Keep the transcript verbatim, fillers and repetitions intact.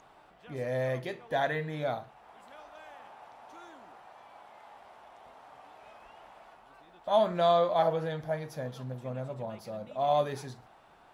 Yeah, get that in here. Oh no, I wasn't even paying attention. They've gone down the blind side. Oh, this is